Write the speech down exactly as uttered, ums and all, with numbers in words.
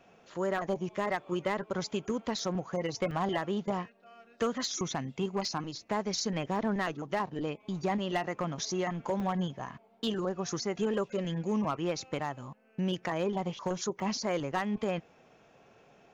fuera a dedicar a cuidar prostitutas o mujeres de mala vida. Todas sus antiguas amistades se negaron a ayudarle y ya ni la reconocían como amiga. Y luego sucedió lo que ninguno había esperado. Micaela dejó su casa elegante en